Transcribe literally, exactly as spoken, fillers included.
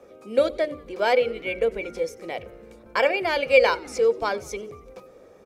నూతన్ తివారీని రెండో పెళ్లి చేసుకున్నారు. అరవై నాలుగేళ్ల శివపాల్ సింగ్